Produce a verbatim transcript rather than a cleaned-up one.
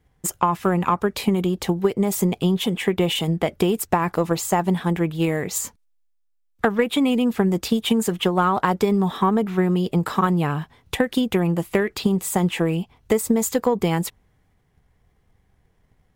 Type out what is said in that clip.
offer an opportunity to witness an ancient tradition that dates back over seven hundred years. Originating from the teachings of Jalal ad-Din Muhammad Rumi in Konya, Turkey during the thirteenth century, this mystical dance